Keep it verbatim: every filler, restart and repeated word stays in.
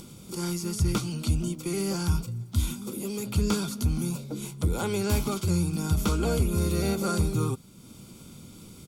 Guys, I say, mm, can you pay out? Oh, you make you love to me. You got me like cocaine, I follow you wherever you go.